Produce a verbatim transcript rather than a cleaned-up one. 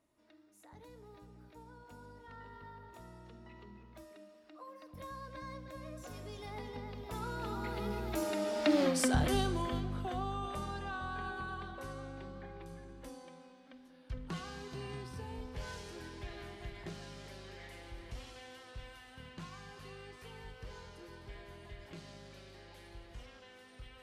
Saremo ancora una trama invisibile noi. Saremo ancora. Hai disegnato me. Hai disegnato me.